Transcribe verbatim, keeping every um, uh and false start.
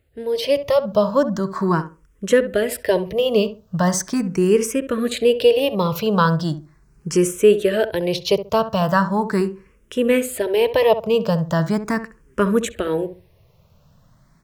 मुझे तब बहुत दुख हुआ जब बस कंपनी ने बस के देर से पहुंचने के लिए माफी मांगी, जिससे यह अनिश्चितता पैदा हो गई कि मैं समय पर अपने गंतव्य तक पहुंच पाऊं।